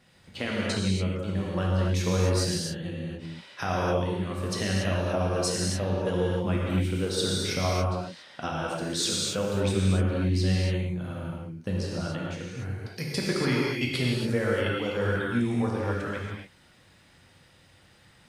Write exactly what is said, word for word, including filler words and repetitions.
the camera team, you know, lens choice and, and how, you know, if it's handheld, how this handheld build might be for this certain shot, uh, if there's certain filters we might be using, um, things of that nature. Right. Typically, it can vary whether you or the director